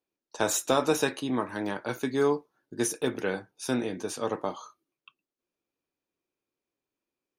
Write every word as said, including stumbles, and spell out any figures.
Tá stadas aici mar theanga oifigiúil agus oibre san Aontas Eorpach.